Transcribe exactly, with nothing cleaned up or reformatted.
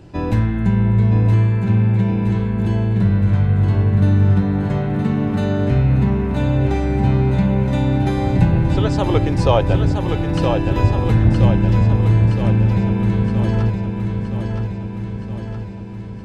So let's have a look inside then. Let's have a look inside then. Let's have a look inside then. Let's have a look inside then. Let's have a look inside then.